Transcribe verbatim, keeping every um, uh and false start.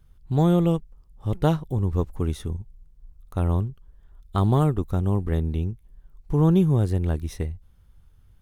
মই অলপ হতাশ অনুভৱ কৰিছো কাৰণ আমাৰ দোকানৰ ব্ৰেণ্ডিং পুৰণি হোৱা যেন লাগিছে।